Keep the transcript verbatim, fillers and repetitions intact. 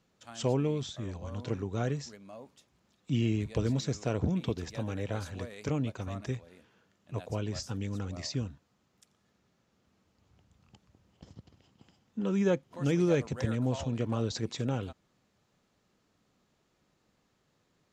solos eh, o en otros lugares y podemos estar juntos de esta manera electrónicamente, lo cual es también una bendición. No, duda, no hay duda de que tenemos un llamado excepcional.